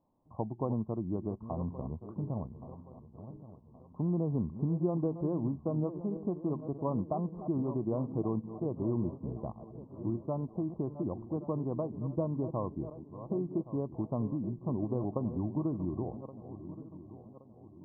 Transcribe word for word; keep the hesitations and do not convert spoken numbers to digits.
거부권 행사로 이어질 가능성이 큰 상황입니다. 국민의힘 김기현 대표의 울산역 케이티엑스 역세권 땅 투기 의혹에 대한 새로운 취재 내용이 있습니다. 울산 케이티엑스 역세권 개발 이 단계 사업이 케이씨씨의 보상비 이천오백억 원 요구를 이유로